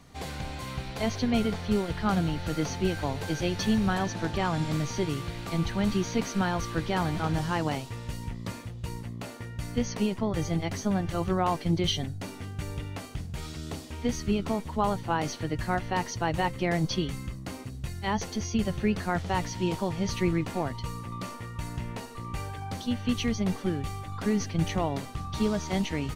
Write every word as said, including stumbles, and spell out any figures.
Estimated fuel economy for this vehicle is eighteen miles per gallon in the city, and twenty-six miles per gallon on the highway. This vehicle is in excellent overall condition. This vehicle qualifies for the Carfax buyback guarantee. Ask to see the free Carfax Vehicle History Report. Key features include cruise control, keyless entry,